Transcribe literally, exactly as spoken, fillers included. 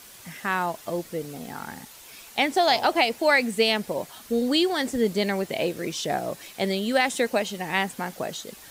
how open they are. And so, like, okay, for example, when we went to the dinner with the Avery show, and then you asked your question, I asked my question.